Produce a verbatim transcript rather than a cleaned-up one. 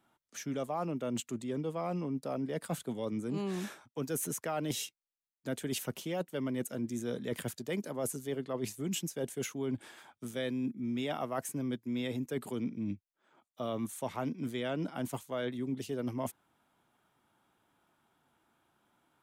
Schüler waren und dann Studierende waren und dann Lehrkraft geworden sind. Mhm. Und das ist gar nicht natürlich verkehrt, wenn man jetzt an diese Lehrkräfte denkt, aber es wäre, glaube ich, wünschenswert für Schulen, wenn mehr Erwachsene mit mehr Hintergründen ähm, vorhanden wären, einfach weil Jugendliche dann nochmal auf